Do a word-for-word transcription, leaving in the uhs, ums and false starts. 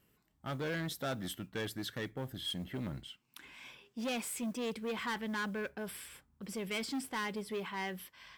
Are there any studies to test this hypothesis in humans? Yes, indeed. We have a number of observation studies. We have